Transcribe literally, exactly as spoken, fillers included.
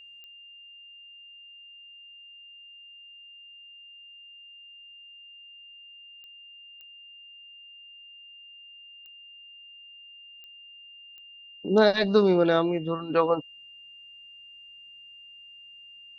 না, একদমই মানে আমি ধরুন যখন